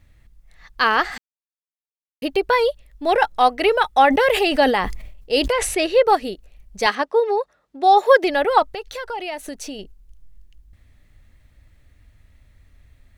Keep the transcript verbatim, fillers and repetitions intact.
ଆଃ! ବହିଟି ପାଇଁ ମୋର ଅଗ୍ରିମ ଅର୍ଡର ହେଇଗଲା! ଏଇଟା ସେହି ବହି ଯାହାକୁ ମୁଁ ବହୁ ଦିନରୁ ଅପେକ୍ଷା କରିଆସୁଛି।